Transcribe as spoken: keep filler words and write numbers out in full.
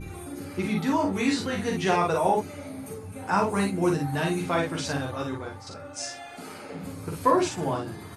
If you do a reasonably good job at all, outrank more than ninety-five percent of other websites. The first one